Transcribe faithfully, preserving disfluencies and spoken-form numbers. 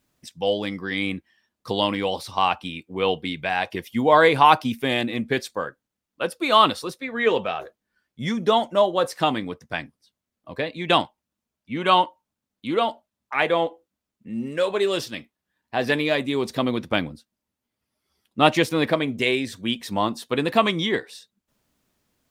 Bowling Green, Colonials hockey will be back. If you are a hockey fan in Pittsburgh, let's be honest. Let's be real about it. You don't know what's coming with the Penguins. Okay? You don't. You don't. You don't. I don't. Nobody listening has any idea what's coming with the Penguins. Not just in the coming days, weeks, months, but in the coming years.